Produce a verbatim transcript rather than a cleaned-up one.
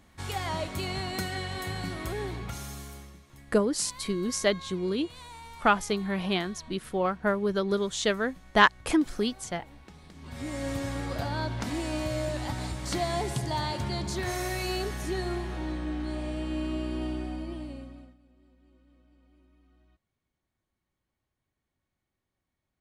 Ghost too, said Julie, crossing her hands before her with a little shiver. That completes it. You appear just like a dream to me.